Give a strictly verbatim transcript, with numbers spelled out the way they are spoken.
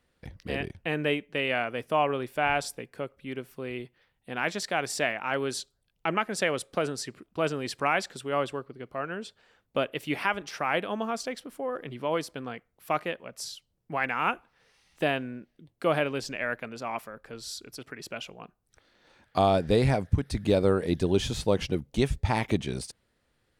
maybe. And, and they they uh, they thaw really fast. They cook beautifully. And I just got to say, I was I'm not going to say I was pleasantly pleasantly surprised because we always work with good partners. But if you haven't tried Omaha Steaks before and you've always been like, fuck it, let's why not? Then go ahead and listen to Eric on this offer because it's a pretty special one. Uh, they have put together a delicious selection of gift packages